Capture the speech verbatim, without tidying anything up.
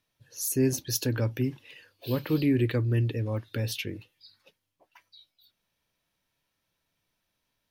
Says Mister Guppy, what would you recommend about pastry?